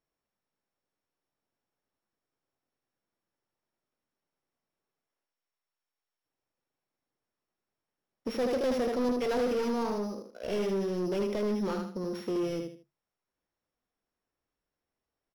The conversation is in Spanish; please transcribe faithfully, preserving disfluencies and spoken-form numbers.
Pues hay que pensar como que la veríamos en veinte años más, como si